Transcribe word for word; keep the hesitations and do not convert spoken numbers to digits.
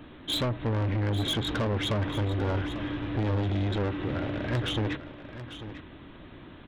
software on here that's just color cycling the, the L E Ds, or uh, actually, actually